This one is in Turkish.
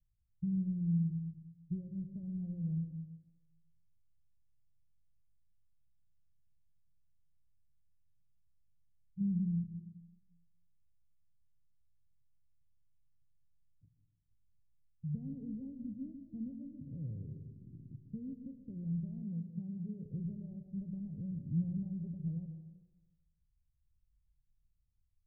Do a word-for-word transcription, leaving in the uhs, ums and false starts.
Hmm, diğer insanlara da. Hı hı. Ben özel gücü sanırım eee, şeyi çok seviyorum, tamam mı? Kendi özel hayatımda bana en, normalde de hayat